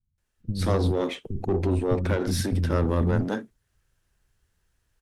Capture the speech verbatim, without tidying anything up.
Saz var, kopuz var, perdesiz gitar var bende.